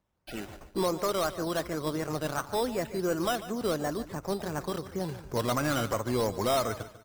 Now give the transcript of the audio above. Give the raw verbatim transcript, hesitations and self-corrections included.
Montoro asegura que el gobierno de Rajoy ha sido el más duro en la lucha contra la corrupción. Por la mañana el Partido Popular